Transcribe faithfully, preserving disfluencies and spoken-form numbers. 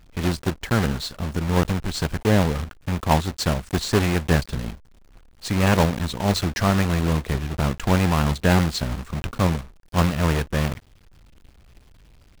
It is the terminus of the Northern Pacific Railroad and calls itself the City of Destiny. Seattle is also charmingly located about twenty miles down the sound from Tacoma, on Elliott Bay.